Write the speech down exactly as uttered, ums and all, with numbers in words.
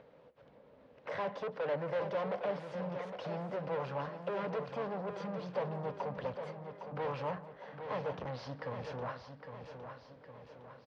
Craquez pour la nouvelle gamme L C Mix Clean de Bourjois et adoptez une routine vitaminée complète. Bourjois, avec un J comme joie.